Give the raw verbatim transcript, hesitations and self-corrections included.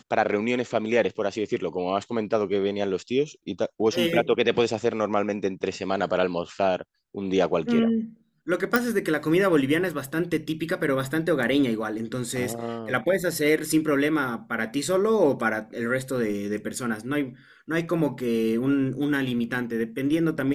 para reuniones familiares, por así decirlo, como has comentado que venían los tíos, y ¿o es un eh, plato que te puedes hacer normalmente entre semana para almorzar un día cualquiera? mm, lo que pasa es de que la comida boliviana es bastante típica, pero bastante hogareña igual. Entonces, Ah, la puedes hacer sin problema para ti solo o para el resto de, de personas. No hay, no hay como que un- una limitante, dependiendo también